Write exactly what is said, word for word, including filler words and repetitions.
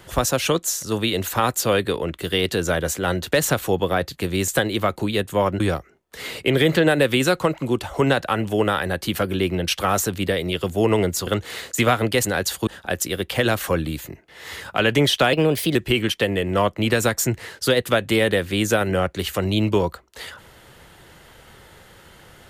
Hochwasserschutz sowie in Fahrzeuge und Geräte sei das Land besser vorbereitet gewesen, dann evakuiert worden. Ja. In Rinteln an der Weser konnten gut hundert Anwohner einer tiefer gelegenen Straße wieder in ihre Wohnungen zurück. Sie waren gestern als früh, als ihre Keller voll liefen. Allerdings steigen nun viele Pegelstände in Nordniedersachsen, so etwa der der Weser nördlich von Nienburg.